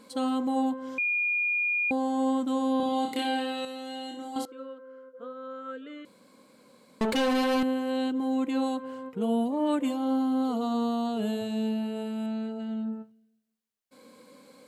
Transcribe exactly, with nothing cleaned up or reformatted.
samo modo que nos dio que murió, gloria a él.